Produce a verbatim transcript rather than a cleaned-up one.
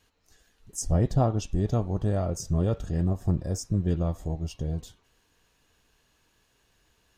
Zwei Tage später wurde er als neuer Trainer von Aston Villa vorgestellt.